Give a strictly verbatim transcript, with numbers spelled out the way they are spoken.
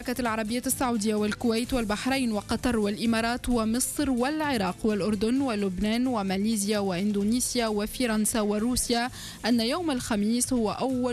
المملكة العربية السعودية والكويت والبحرين وقطر والإمارات ومصر والعراق والأردن ولبنان وماليزيا وإندونيسيا وفرنسا وروسيا أن يوم الخميس هو أول